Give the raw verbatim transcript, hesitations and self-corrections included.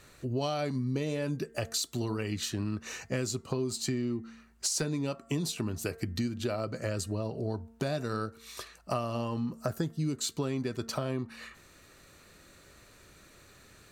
Why manned exploration as opposed to sending up instruments that could do the job as well or better? Um, I think you explained at the time